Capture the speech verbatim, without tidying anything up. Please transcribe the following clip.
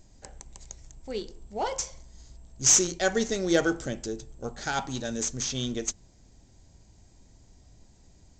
Wait, what? You see, everything we ever printed or copied on this machine gets